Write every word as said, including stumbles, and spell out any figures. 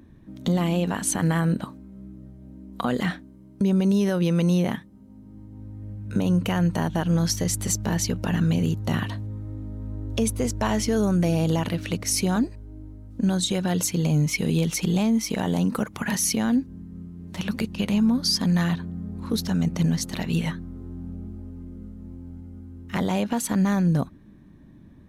La Eva sanando. Hola, bienvenido, bienvenida. Me encanta darnos este espacio para meditar. Este espacio donde la reflexión nos lleva al silencio y el silencio a la incorporación de lo que queremos sanar justamente en nuestra vida. A la Eva sanando